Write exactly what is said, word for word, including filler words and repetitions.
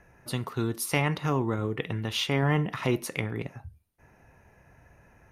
Include Sand Hill Road in the Sharon Heights area.